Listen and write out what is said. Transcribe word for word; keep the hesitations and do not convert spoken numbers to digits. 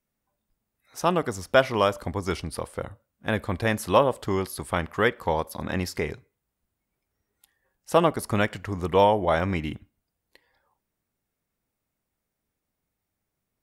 Sundog is a specialized composition software, and it contains a lot of tools to find great chords on any scale. Sundog is connected to the D A W via MIDI.